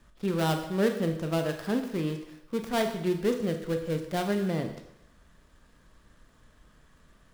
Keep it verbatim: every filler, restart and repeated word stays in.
He robbed merchants of other countries who tried to do business with his government.